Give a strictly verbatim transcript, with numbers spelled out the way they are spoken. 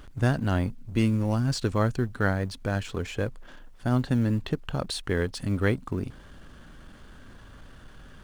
That night, being the last of Arthur Gride's bachelorship, found him in tip-top spirits and great glee.